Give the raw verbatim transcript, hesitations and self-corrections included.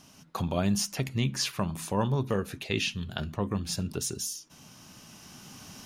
Combines techniques from formal verification and program synthesis.